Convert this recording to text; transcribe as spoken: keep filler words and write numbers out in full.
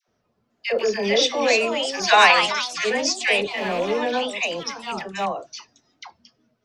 It was initially designed to demonstrate an aluminum paint he developed.